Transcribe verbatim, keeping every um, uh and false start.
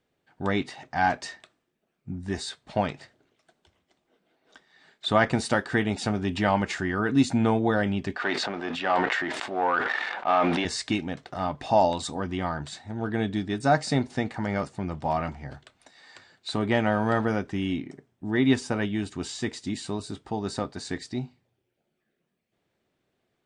right at this point. So I can start creating some of the geometry, or at least know where I need to create some of the geometry for um, the escapement uh, pawls or the arms. And we're going to do the exact same thing coming out from the bottom here. So again, I remember that the radius that I used was sixty, so let's just pull this out to sixty.